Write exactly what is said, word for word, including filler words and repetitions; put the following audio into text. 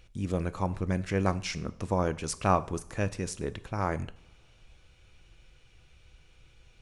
Even a complimentary luncheon at the Voyagers' Club was courteously declined.